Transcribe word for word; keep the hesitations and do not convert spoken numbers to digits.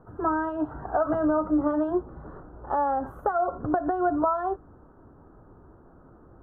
my oatmeal milk and honey uh, soap, but they would like